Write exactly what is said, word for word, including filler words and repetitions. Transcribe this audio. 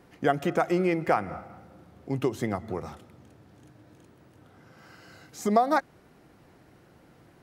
yang kita inginkan untuk Singapura. Semangat